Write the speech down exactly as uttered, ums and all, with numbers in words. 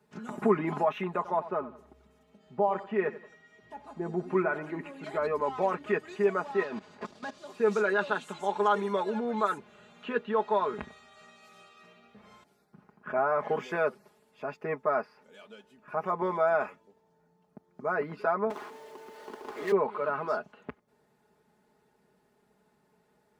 Puling boshingda qolsin. Bor ket. Men bu pullaringga uchib turgan yo'qman. Bor ket, kelma sen. Sen bilan yashashni xohlamayman umuman. Ket yo'qol. Ha, Xurshid, Shashtempas. Xafa bo'lma. Va, yeysanmi? Yo'q, rahmat.